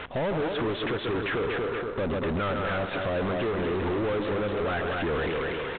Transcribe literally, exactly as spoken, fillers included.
All this was strictly true, but it did not pacify McGivney, who was in a black fury.